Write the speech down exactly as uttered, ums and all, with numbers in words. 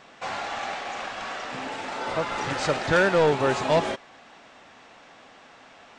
Some turnovers off